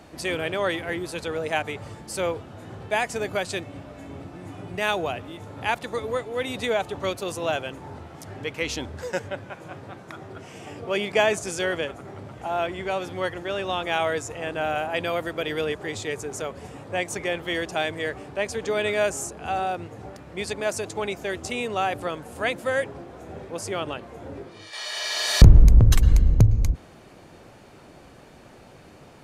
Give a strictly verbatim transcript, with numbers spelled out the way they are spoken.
Too, and I know our, our users are really happy. So back to the question, now what? After where, where do you do after Pro Tools eleven? Vacation. Well, you guys deserve it. Uh, you guys have been working really long hours, and uh, I know everybody really appreciates it. So thanks again for your time here. Thanks for joining us. Um, Music Messe twenty thirteen, live from Frankfurt. We'll see you online.